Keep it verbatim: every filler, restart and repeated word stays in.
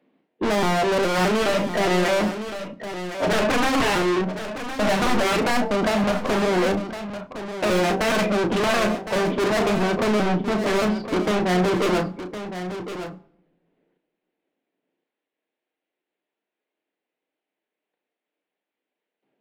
la monogamia tal vez retoman las abiertas son casos comunes. Eh, acá en Argentina confirma que es muy común que todos estén dando temas.